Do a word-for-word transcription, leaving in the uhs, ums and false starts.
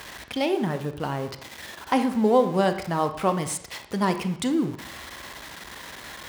Plain, I replied. I have more work now promised than I can do.